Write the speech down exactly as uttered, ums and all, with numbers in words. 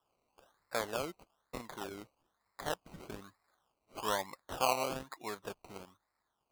Alert into caption from Traveling with the Team.